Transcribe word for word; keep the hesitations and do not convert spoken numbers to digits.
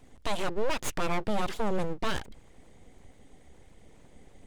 They had much better be at home in bed.